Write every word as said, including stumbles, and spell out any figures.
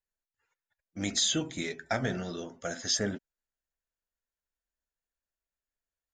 Mitsuki a menudo parece ser el